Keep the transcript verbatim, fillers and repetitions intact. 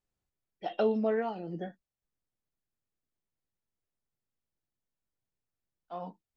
لا، اول مره اعرف ده. اه.